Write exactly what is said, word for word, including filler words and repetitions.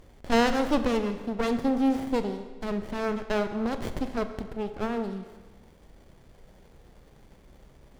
Tired as a beggar, he went into the city and found out much to help the Greek armies.